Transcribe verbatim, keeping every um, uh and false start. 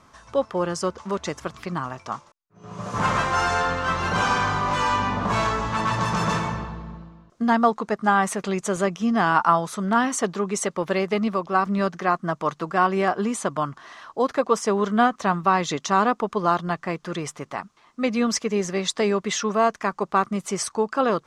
po porazot vo četvrtfinaleto. Najmalku petnaest lica загинаа, а осумнаесет други се повредени во главниот град на Португалија, Лисабон, откако се урна трамвај жичара популарна кај туристите. Медиумските извештаи опишуваат како патници скокале од